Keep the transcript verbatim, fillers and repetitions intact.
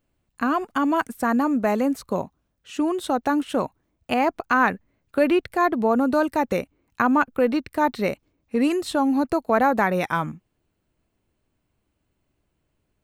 ᱟᱢ ᱟᱢᱟᱜ ᱥᱟᱱᱟᱢ ᱵᱮᱞᱮᱱᱥ ᱠᱚ ᱥᱩᱱ ᱥᱚᱛᱟᱝᱥᱚ ᱮᱯ ᱟᱨ ᱠᱨᱮᱰᱤᱴ ᱠᱟᱨᱰ ᱵᱚᱱᱚᱫᱚᱞ ᱠᱟᱛᱮ ᱟᱢᱟᱜ ᱠᱨᱮᱰᱤᱴ ᱠᱟᱨᱰ ᱨᱮ ᱨᱤᱱ ᱥᱚᱝᱦᱚᱛ ᱠᱚᱨᱟᱣ ᱫᱟᱲᱮᱭᱟᱜ ᱟᱢ ᱾